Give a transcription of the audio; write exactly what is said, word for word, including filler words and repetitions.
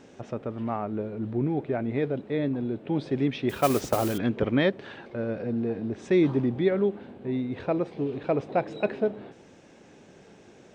خاصة مع البنوك. يعني هذا الآن التونسي اللي يمشي يخلص على الانترنت، السيد اللي يبيع له يخلص له يخلص تاكس أكثر